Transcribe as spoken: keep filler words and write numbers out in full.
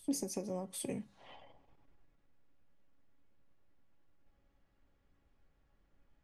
Misin Sezen Aksu'yu?